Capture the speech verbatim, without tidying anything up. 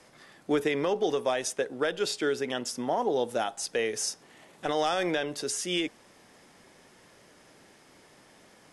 with a mobile device that registers against the model of that space and allowing them to see